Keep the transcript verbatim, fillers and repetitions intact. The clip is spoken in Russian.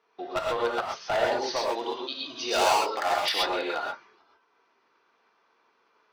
который отстаивал свободу и идеалы прав человека.